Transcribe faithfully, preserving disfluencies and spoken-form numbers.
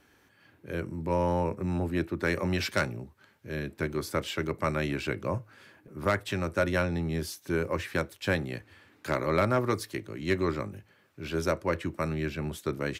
bo mówię tutaj o mieszkaniu tego starszego pana Jerzego. W akcie notarialnym jest oświadczenie Karola Nawrockiego i jego żony, że zapłacił panu Jerzemu sto dwadzieścia